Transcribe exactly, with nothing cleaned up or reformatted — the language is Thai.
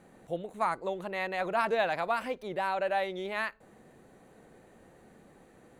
ผมฝากลงคะแนนใน Agoda ด้วยแหละครับว่าให้กี่ดาวใดๆอย่างนี้ฮะ